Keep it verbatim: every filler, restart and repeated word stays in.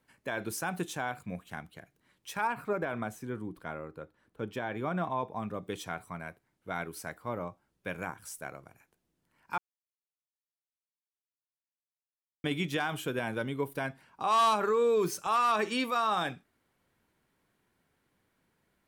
در دو سمت چرخ محکم کرد. چرخ را در مسیر رود قرار داد تا جریان آب آن را بچرخاند و عروسک‌ها را به رقص درآورد. همگی جمع شدند و میگفتند آه روس، آه ایوان.